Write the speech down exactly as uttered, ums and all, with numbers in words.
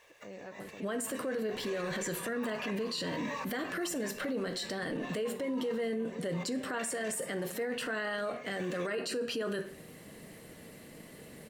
Once the Court of Appeal has affirmed that conviction, that person is pretty much done. They've been given the due process and the fair trial and the right to appeal that